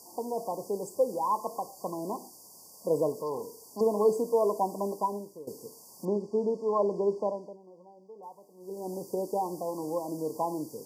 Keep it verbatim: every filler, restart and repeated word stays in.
మొత్తంగా పరిశీలిస్తే ఏకపక్షమైన result. Even YCP వాళ్ళు కొంతమంది కామెంట్ చేయొచ్చు, మీకు టీడీపీ వాళ్ళు గెలుస్తారంటే నిజమైంది, లేకపోతే మిగిలిన అన్ని ఫేకే అంటావు నువ్వు అని మీరు కామెంట్ చేయొచ్చు.